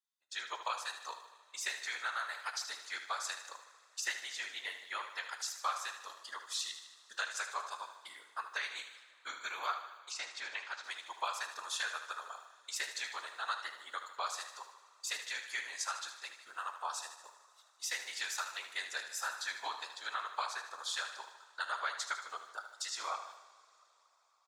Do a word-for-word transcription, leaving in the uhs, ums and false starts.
じゅうごパーセント、にせんじゅうななねん はちてんきゅうパーセント、にせんにじゅうにねん よんてんはちパーセント を記録し、下り坂をたどっている。反対に Google はにせんじゅうねん初めに ごパーセント のシェアだったのがにせんじゅうごねん ななてんにろくパーセント、にせんじゅうきゅうねん さんじゅってんきゅうななパーセント、にせんにじゅうさんねん現在で さんじゅうごてんいちななパーセント のシェアとななばい近く伸びた。一時は